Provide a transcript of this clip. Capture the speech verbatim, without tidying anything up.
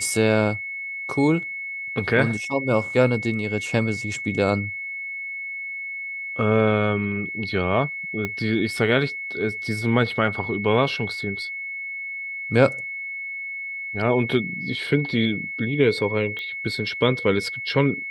sehr cool Okay. und ich schaue mir auch gerne den ihre Champions League Spiele an. Ähm, ja, die, ich sage ehrlich, äh, die sind manchmal einfach Überraschungsteams. Ja, Ja, und äh, ich finde, die Liga ist auch eigentlich ein bisschen spannend, weil es gibt schon